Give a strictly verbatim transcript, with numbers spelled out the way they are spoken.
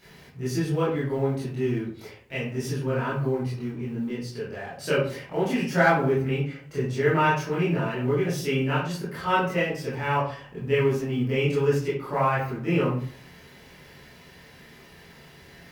This is what you're going to do, and this is what I'm going to do in the midst of that. So I want you to travel with me to Jeremiah twenty-nine, and we're going to see not just the context of how there was an evangelistic cry for them,